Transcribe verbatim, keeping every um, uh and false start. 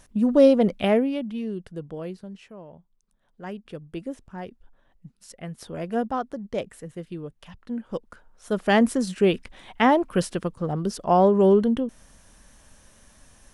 You wave an airy adieu to the boys on shore, light your biggest pipe, and swagger about the decks as if you were Captain Hook, Sir Francis Drake, and Christopher Columbus all rolled into